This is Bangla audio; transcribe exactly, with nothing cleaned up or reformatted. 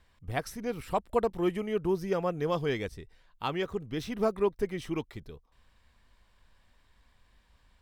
ভ্যাকসিনের সবকটা প্রয়োজনীয় ডোজই আমার নেওয়া হয়ে গেছে। আমি এখন বেশিরভাগ রোগ থেকেই সুরক্ষিত।